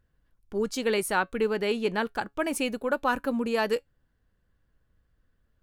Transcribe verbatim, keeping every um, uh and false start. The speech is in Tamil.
பூச்சிகளை சாப்பிடுவதை என்னால் கற்பனை செய்து கூட பார்க்க முடியாது.